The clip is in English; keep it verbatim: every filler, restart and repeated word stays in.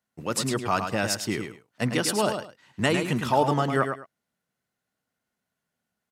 What's in your podcast queue. And guess what? Now you can call them on your